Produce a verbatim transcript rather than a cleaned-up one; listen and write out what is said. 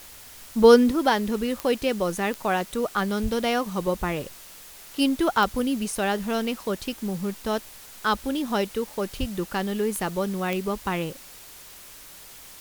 বন্ধু বান্ধৱীৰ সৈতে বজাৰ কৰাটো আনন্দদায়ক হ'ব পাৰে, কিন্তু আপুনি বিচৰা ধৰণে সঠিক মুহূৰ্তত আপুনি হয়তো সঠিক দোকানলৈ যাব নোৱাৰিব পাৰে।